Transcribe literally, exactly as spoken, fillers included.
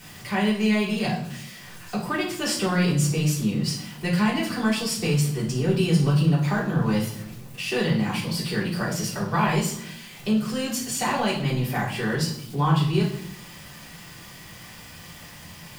kind of the idea. According to the story in Space News, the kind of commercial space that the D O D is looking to partner with, should a national security crisis arise, includes satellite manufacturers, launch vehicles,